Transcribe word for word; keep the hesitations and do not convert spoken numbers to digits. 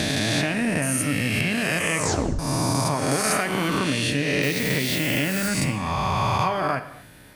as X. Motorcycle information, education, and entertainment. All right.